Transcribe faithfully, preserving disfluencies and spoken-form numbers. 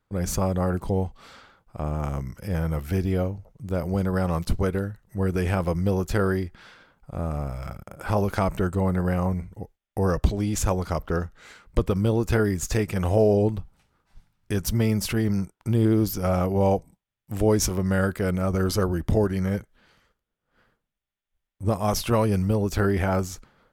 when I saw an article um, and a video that went around on Twitter where they have a military uh, helicopter going around, or, or a police helicopter, but the military's taken hold. It's mainstream news. Uh, well, Voice of America and others are reporting it. The Australian military has